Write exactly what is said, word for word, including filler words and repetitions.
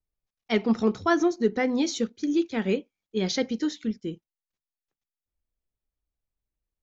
Elle comprend trois anses de panier sur piliers carrés et à chapiteaux sculptés.